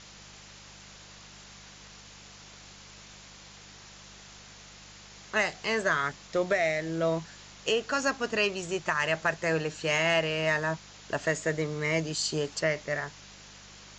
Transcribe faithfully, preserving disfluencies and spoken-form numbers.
Eh, esatto, bello. E cosa potrei visitare a parte le fiere, alla, la festa dei medici, eccetera?